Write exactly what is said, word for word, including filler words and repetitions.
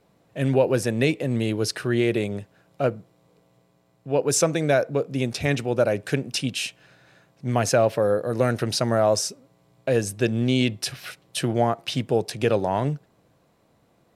And what was innate in me was creating a, what was something that, what the intangible that I couldn't teach myself or, or learn from somewhere else is the need to, to want people to get along.